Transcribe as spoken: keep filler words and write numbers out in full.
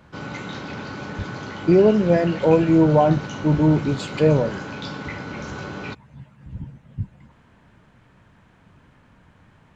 Even when all you want to do is travel.